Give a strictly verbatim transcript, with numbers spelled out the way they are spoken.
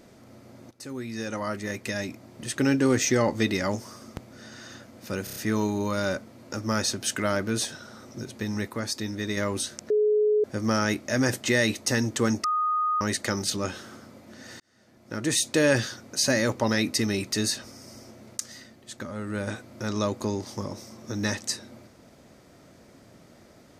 Too easy to R J K. Just going to do a short video for a few uh, of my subscribers that's been requesting videos of my M F J ten twenty noise canceller. Now just uh, set it up on eighty metres. Just got a, uh, a local, well, a net.